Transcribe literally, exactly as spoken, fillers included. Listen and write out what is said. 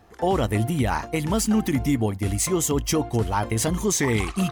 Hora del día, el más nutritivo y delicioso chocolate San José y